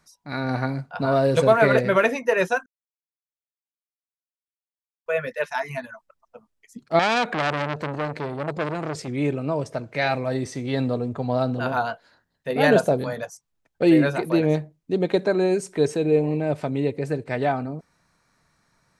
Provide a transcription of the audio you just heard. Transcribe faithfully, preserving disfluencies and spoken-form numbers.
Ajá, no Ajá. vaya a Lo ser cual me, pare- me que... parece interesante. Puede meterse a alguien al aeropuerto. Solo porque sí. Ah, claro, ya no tendrían que, ya no podrían recibirlo, ¿no? O estanquearlo ahí, siguiéndolo, incomodándolo. Ajá. Serían Bueno, las está bien. afueras. Serían Oye, las ¿qué- afueras. dime, dime, ¿qué tal es crecer en una familia que es del Callao, ¿no?